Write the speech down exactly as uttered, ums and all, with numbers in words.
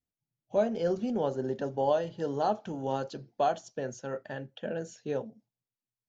When Elvin was a little boy, he loved to watch Bud Spencer and Terence Hill.